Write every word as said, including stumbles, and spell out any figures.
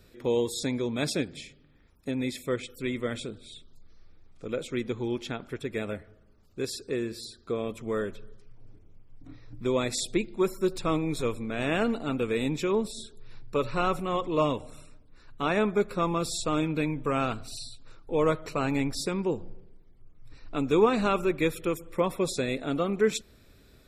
Paul's single message in these first three verses. But let's read the whole chapter together. This is God's word. Though I speak with the tongues of men and of angels, but have not love, I am become a sounding brass or a clanging cymbal. And though I have the gift of prophecy and understanding,